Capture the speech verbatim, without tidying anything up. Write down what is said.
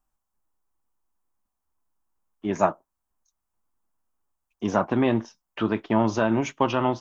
Exato, exatamente. Tu daqui a uns anos podes já não